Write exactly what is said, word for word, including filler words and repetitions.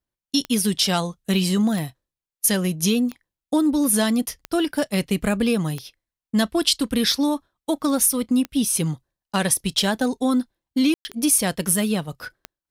и изучал резюме. Целый день он был занят только этой проблемой. На почту пришло около сотни писем, а распечатал он лишь десяток заявок.